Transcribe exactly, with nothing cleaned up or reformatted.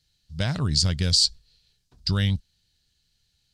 batteries, I guess, drain